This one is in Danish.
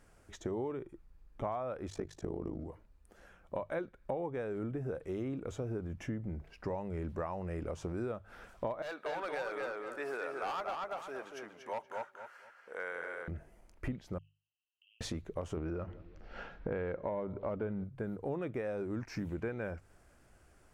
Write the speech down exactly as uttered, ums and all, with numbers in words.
seks til otte grader i seks til otte uger. Og alt overgavet øl, det hedder ale, og så hedder det typen strong ale, brown ale osv. Og alt undergavet øl, det hedder lager, og så hedder det typen bock, øh, pilsner, classic osv. Øh, og og den, den undergærede øltype, den er